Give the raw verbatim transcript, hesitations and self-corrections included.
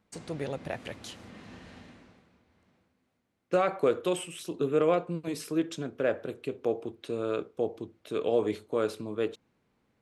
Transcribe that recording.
su tu bile prepreke? Tako je, to su verovatno i slične prepreke poput, poput ovih koje smo već